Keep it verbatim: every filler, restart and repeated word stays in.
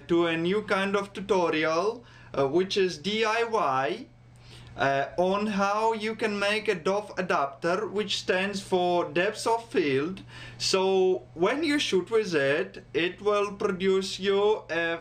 to a new kind of tutorial uh, which is D I Y uh, on how you can make a D O F adapter, which stands for depth of field. So when you shoot with it, it will produce you a